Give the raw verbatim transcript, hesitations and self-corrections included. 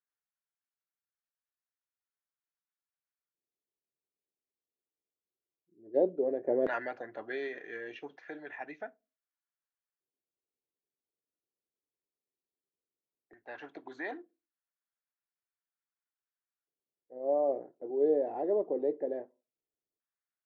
بجد وانا كمان عامة. طب ايه إيه، شفت فيلم الحريفة؟ انت شفت الجزئين؟ اه طب وايه عجبك ولا ايه الكلام؟